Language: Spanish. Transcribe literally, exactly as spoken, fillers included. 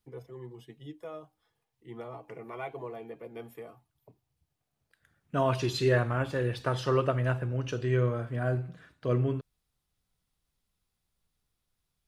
Mientras tengo mi musiquita y nada, pero nada como la independencia. No, sí, sí, además el estar solo también hace mucho, tío. Al final todo el mundo